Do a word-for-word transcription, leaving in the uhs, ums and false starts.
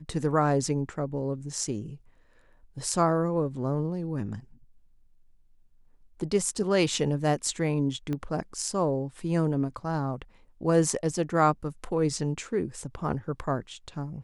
to the rising trouble of the sea, the sorrow of lonely women. The distillation of that strange duplex soul, Fiona MacLeod, was as a drop of poisoned truth upon her parched tongue.